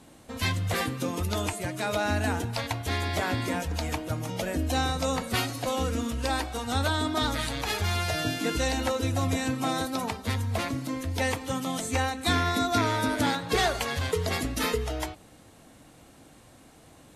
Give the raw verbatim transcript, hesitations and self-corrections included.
Esto no se acabará, ya que aquí estamos prestados por un rato nada más. Yo te lo digo, mi hermano, que esto no se acabará.